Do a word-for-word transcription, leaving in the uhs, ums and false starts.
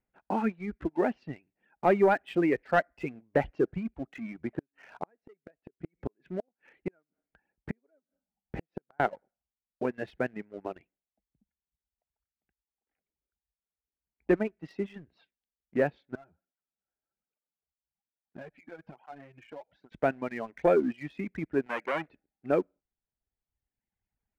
Are you progressing? Are you actually attracting better people to you? Because I say better people, it's more, you know, people don't piss about when they're spending more money. They make decisions. Yes, no. Now, if you go to high-end shops and spend money on clothes, you see people in there going, to, nope.